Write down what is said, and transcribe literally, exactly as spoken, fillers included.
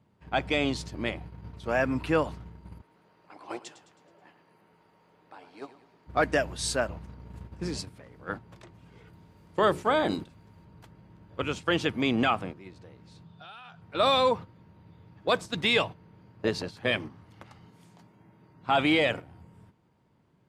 Against me. So I have him killed. I'm going to. By you. Our debt was settled. This is a favor. For a friend. But does friendship mean nothing these days? Uh, hello? What's the deal? This is him. Javier.